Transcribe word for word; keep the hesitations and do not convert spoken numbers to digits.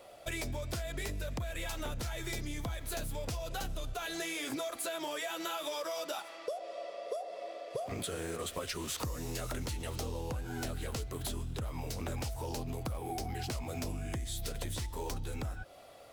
Рік потребі, тепер я на драйві. Мій вайб це свобода, тотальний ігнор, це моя нагорода. Цей розпач у скронях, тремтіння в долонях. Я випив цю драму, немов холодну каву. Між нами нулі, стерті всі координати.